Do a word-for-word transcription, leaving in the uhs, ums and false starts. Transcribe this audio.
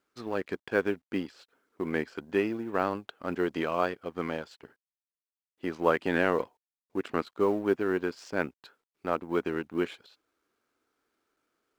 is like a tethered beast who makes a daily round under the eye of the master. He is like an arrow, which must go whither it is sent, not whither it wishes.